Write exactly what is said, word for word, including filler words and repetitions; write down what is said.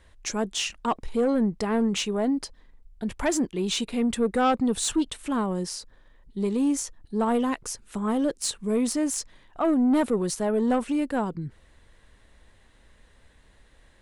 Trudge up hill and down she went, and presently she came to a garden of sweet flowers, lilies, lilacs, violets, roses. Oh, never was there a lovelier garden.